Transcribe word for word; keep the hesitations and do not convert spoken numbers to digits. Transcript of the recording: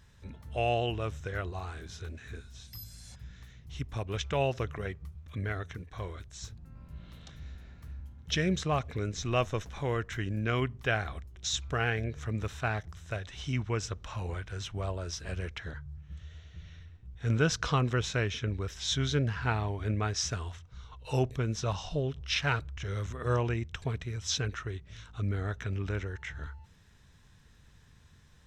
all of their lives in his. He published all the great American poets. James Lauchlin's love of poetry no doubt sprang from the fact that he was a poet as well as editor. And this conversation with Susan Howe and myself opens a whole chapter of early twentieth century American literature.